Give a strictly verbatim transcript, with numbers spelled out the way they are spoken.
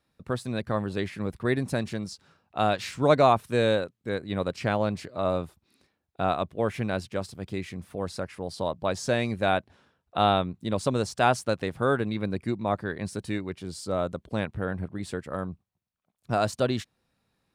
the person in the conversation with great intentions uh, shrug off the, the you know the challenge of uh, abortion as justification for sexual assault by saying that um, you know some of the stats that they've heard, and even the Guttmacher Institute, which is uh, the Planned Parenthood research arm, uh, a study